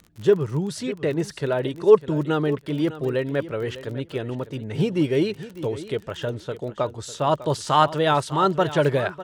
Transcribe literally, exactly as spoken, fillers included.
जब रूसी टेनिस खिलाड़ी को टूर्नामेंट के लिए पोलैंड में प्रवेश करने की अनुमति नहीं दी गई तो उसके प्रशंसकों का गुस्सा तो सातवें आसमान पर चढ़ गया।